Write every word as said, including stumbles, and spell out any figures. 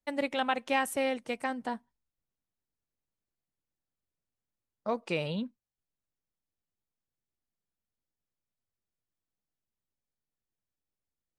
Kendrick Lamar, ¿qué hace el que canta? Ok.